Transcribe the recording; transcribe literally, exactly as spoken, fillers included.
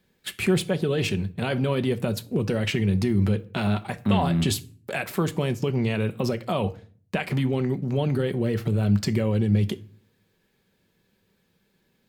pure speculation, and I have no idea if that's what they're actually going to do. But uh, I thought mm-hmm. just at first glance looking at it, I was like, oh, that could be one one great way for them to go in and make it